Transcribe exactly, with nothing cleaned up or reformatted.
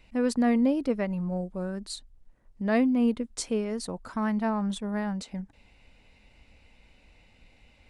There was no need of any more words, no need of tears or kind arms around him.